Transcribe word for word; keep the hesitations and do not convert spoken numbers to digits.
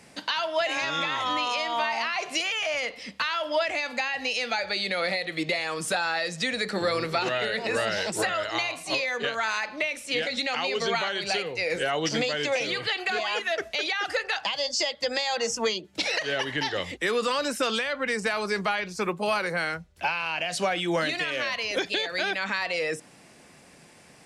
I would have gotten the invite. I did. I would have gotten the invite, but you know, it had to be downsized due to the coronavirus. Right, right, so right. next uh, year, uh, Barack, yeah. next year, because yeah. you know me and Barack, we like this. Yeah, I was invited too. You couldn't go yeah. either, and y'all couldn't go. I didn't check the mail this week. Yeah, we couldn't go. It was only celebrities that was invited to the party, huh? Ah, that's why you weren't there. You know there. how it is, Gary. You know how it is.